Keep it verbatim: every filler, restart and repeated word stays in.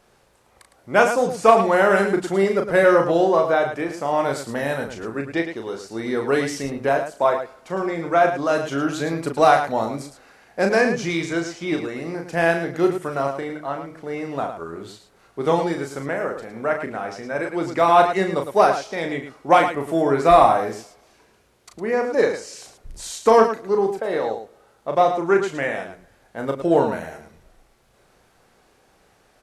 Nestled somewhere in between the parable of that dishonest manager ridiculously erasing debts by turning red ledgers into black ones, and then Jesus healing ten good-for-nothing unclean lepers, with only the Samaritan recognizing that it was God in the flesh standing right before his eyes, we have this stark little tale about the rich man and the poor man.